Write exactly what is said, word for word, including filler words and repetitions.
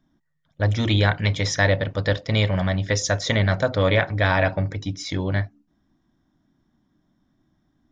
La giuria necessaria per poter tenere una manifestazione natatoria, gara, competizione.